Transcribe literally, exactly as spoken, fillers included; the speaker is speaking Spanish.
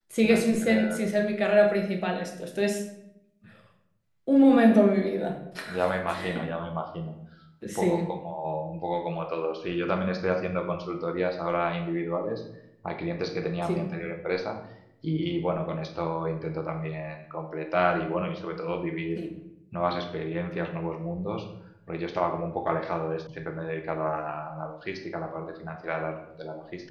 Sigue sin ser, sin ser mi carrera principal esto. Esto es un momento en mi vida. Ya me imagino, ya me imagino. Un poco Sí. como, un poco como todos. Sí, yo también estoy haciendo consultorías ahora individuales a clientes que tenía mi Sí, anterior empresa y bueno, con esto intento también completar y bueno, y sobre todo vivir sí, nuevas experiencias, nuevos mundos, porque yo estaba como un poco alejado de esto, siempre me he dedicado a la logística, a la parte financiera de la, de la logística